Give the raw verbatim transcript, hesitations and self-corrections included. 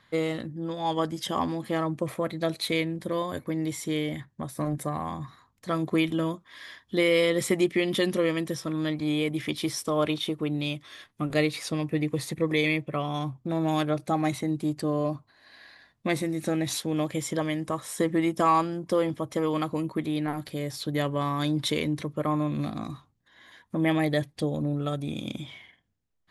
ehm, nuova diciamo, che era un po' fuori dal centro e quindi sì, abbastanza tranquillo. Le, le sedi più in centro ovviamente sono negli edifici storici, quindi magari ci sono più di questi problemi, però non ho in realtà mai sentito, mai sentito nessuno che si lamentasse più di tanto. Infatti avevo una coinquilina che studiava in centro, però non, non mi ha mai detto nulla di